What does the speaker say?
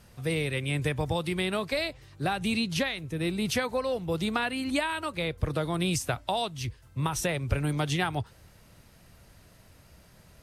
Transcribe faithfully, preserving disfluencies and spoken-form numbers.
avere niente po' di meno che la dirigente del Liceo Colombo di Marigliano, che è protagonista oggi, ma sempre, noi immaginiamo